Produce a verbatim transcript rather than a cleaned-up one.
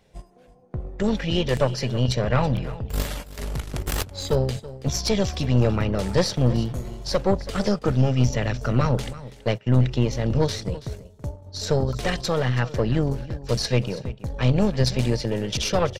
Don't create a toxic nature around you. So, instead of keeping your mind on this movie, support other good movies that have come out, like Loot Case and Bhosle. So that's all I have for you for this video. I know this video is a little short,